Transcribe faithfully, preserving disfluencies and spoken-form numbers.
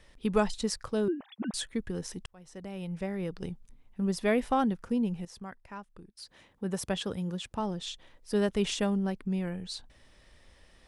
He brushed his clothes scrupulously twice a day invariably, and was very fond of cleaning his smart calf boots with a special English polish, so that they shone like mirrors.